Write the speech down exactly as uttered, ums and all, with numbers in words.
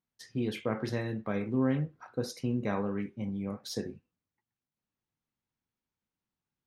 He is represented by Loring Augustine Gallery in New York City.